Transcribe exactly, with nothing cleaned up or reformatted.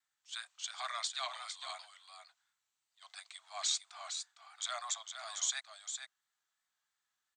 Se, se haras jaloillaan jotenkin vastaan. Sehän osoittaa jo se, jo se.